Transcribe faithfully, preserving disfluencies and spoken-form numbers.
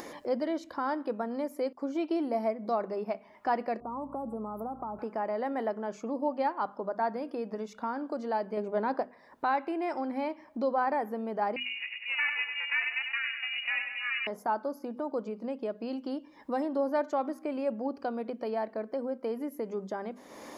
इदरीश खान के बनने से खुशी की लहर दौड़ गई है। कार्यकर्ताओं का जमावड़ा पार्टी कार्यालय में लगना शुरू हो गया। आपको बता दें कि इदरीश खान को जिलाध्यक्ष बनाकर पार्टी ने उन्हें दोबारा जिम्मेदारी सातों सीटों को जीतने की अपील की। वहीं दो हज़ार चौबीस के लिए बूथ कमेटी तैयार करते हुए तेजी से जुट जाने